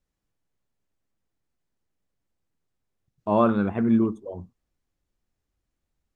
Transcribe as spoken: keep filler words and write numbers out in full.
اه انا بحب اللوت اه.